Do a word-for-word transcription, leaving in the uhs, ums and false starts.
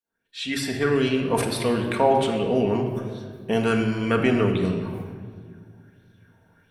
She is the heroine of the story Carlton the Owner and the Mabinogion.